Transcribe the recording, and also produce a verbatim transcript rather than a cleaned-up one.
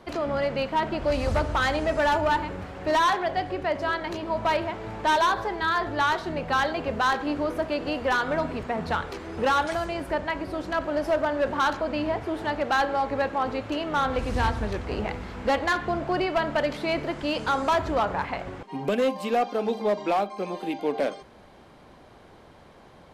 तो उन्होंने देखा कि कोई युवक पानी में पड़ा हुआ है। फिलहाल मृतक की पहचान नहीं हो पाई है। तालाब से लाश निकालने के बाद ही हो सकेगी ग्रामीणों की पहचान। ग्रामीणों ने इस घटना की सूचना पुलिस और वन विभाग को दी है। सूचना के बाद मौके पर पहुंची टीम मामले की जांच में जुट गई है। घटना कुनकुरी वन परिक्षेत्र की अंबाचुआ का है। बने जिला प्रमुख व ब्लॉक प्रमुख रिपोर्टर।